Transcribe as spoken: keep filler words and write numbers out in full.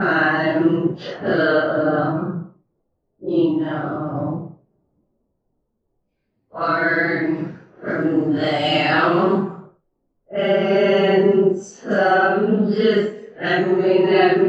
and uh, you know, learn from them. And um, just, I mean,